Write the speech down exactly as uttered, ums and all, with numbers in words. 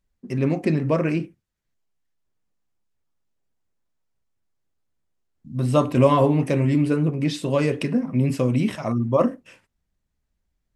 اللي ممكن البر ايه. بالظبط، اللي هو هم كانوا ليه نظام جيش صغير كده عاملين صواريخ على البر.